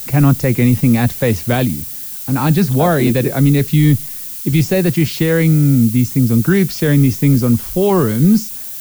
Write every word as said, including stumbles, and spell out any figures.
cannot take anything at face value. And I just worry that, I mean, if you if you say that you're sharing these things on groups, sharing these things on forums,